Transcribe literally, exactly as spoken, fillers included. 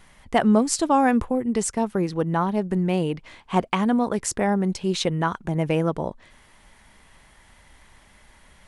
that most of our important discoveries would not have been made had animal experimentation not been available.